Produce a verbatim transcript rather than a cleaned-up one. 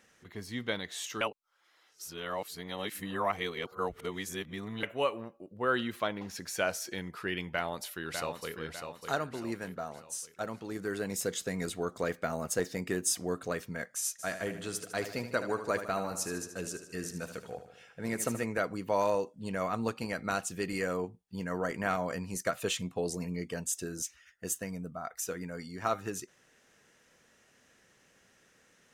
Because you've been extreme. Like what? Where are you finding success in creating balance for yourself balance lately? For yourself lately? I don't believe in balance. I don't believe there's any such thing as work-life balance. I think it's work-life mix. I, I just I think that work-life balance is, is is mythical. I think it's something that we've all, you know, I'm looking at Matt's video, you know, right now, and he's got fishing poles leaning against his his thing in the back. So, you know, you have his